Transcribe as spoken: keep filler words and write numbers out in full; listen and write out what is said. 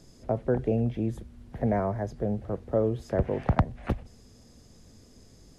Upper Ganges Canal has been proposed several times.